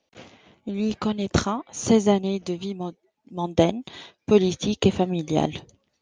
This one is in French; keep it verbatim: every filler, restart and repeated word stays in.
Il y connaîtra seize années de vie mondaine, politique et familiale.